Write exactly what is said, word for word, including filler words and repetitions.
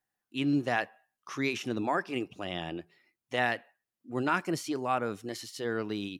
in that creation of the marketing plan that we're not going to see a lot of necessarily